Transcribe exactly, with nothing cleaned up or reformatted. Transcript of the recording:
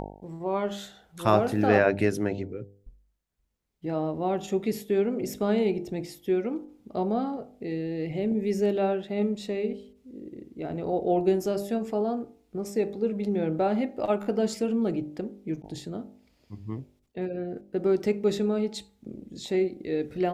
Var, var Tatil veya da gezme gibi. ya var çok istiyorum. İspanya'ya gitmek istiyorum ama e, hem vizeler hem şey e, yani o organizasyon falan nasıl yapılır bilmiyorum. Ben hep arkadaşlarımla gittim yurt dışına. Hı hı. E, ve böyle tek başıma hiç şey e, plan